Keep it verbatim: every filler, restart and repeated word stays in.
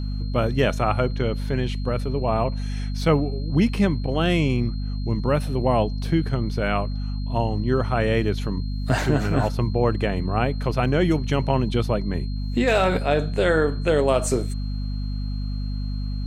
But yes, I hope to finish Breath of the Wild. So we can blame when Breath of the Wild two comes out on your hiatus from doing an awesome board game, right? Because I know you'll jump on it just like me. Yeah, I, I, there, there are lots of